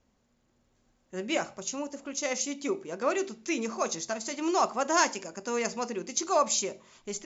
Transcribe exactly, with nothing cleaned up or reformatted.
сбер, почему ты включаешь youtube? Я говорю, тут ты не хочешь, там все темно, квадратика, которую я смотрю. Ты чего вообще? Если